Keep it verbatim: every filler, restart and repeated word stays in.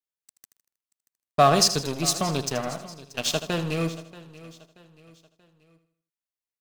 Par risque de glissement de terrain, la chapelle néo